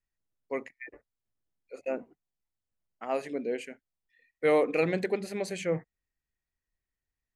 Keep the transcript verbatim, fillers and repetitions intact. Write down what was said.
Porque, o sea, ajá, doscientos cincuenta y ocho. Pero realmente, ¿cuántos hemos hecho?